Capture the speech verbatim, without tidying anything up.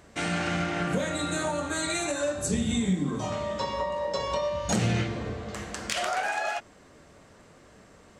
When you know I'm making up to you.